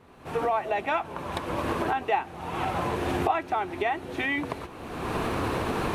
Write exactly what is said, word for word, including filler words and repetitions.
The right leg up and down. Five times again. Two,